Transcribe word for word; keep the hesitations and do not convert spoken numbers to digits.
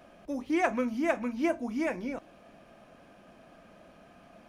กูเฮี้ยมึงเฮี้ยมึงเฮี้ยกูเฮี้ยอย่างนี้เหรอ